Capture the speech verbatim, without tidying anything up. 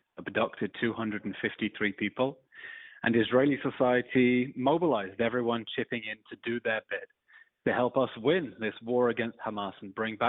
abducted two hundred fifty-three people, and Israeli society mobilized, everyone chipping in to do their bit to help us win this war against Hamas and bring back